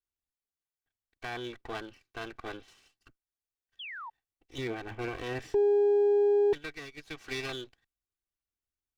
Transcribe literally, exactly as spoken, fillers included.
Tal cual, tal cual. Y bueno, pero es, es lo que hay que sufrir al,